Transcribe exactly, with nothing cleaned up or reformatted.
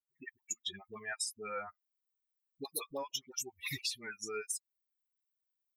nie poczucie. Natomiast no to, to o czym też mówiliśmy z